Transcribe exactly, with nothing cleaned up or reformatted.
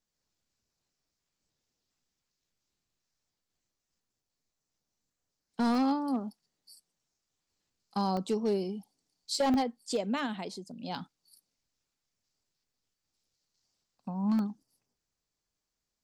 哦。哦，就会是让它减慢还是怎么样？哦。